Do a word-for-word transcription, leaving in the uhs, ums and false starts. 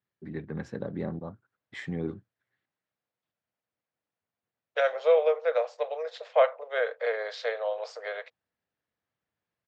Bilirdi mesela bir yandan düşünüyorum. Ya, güzel olabilir. Aslında bunun için farklı bir, eee, şeyin olması gerek